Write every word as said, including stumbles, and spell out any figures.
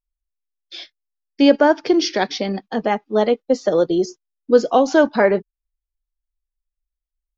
The above construction of athletic facilities was also part of